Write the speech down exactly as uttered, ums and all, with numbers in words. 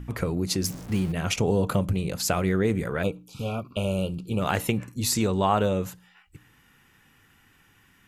Aramco, which is the national oil company of Saudi Arabia, right? Yeah. And, you know, I think you see a lot of